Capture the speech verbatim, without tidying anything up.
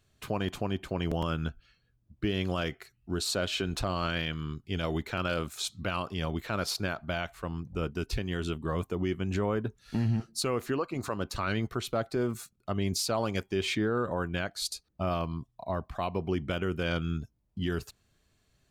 twenty twenty, twenty-one being like recession time, you know, we kind of bound, you know, we kind of snap back from the the ten years of growth that we've enjoyed. Mm-hmm. So if you're looking from a timing perspective, I mean, selling it this year or next um, are probably better than year three.